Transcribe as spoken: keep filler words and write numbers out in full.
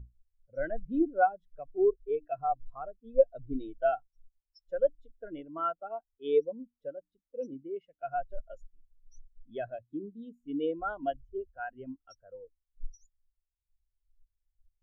रणधीर राज कपूर एकः भारतीय अभिनेता, चलच्चित्रनिर्माता एवं चलच्चित्रनिदेशकः च अस्ति, यः हिंदी सिनेमा मध्ये कार्यम् अकरोत्।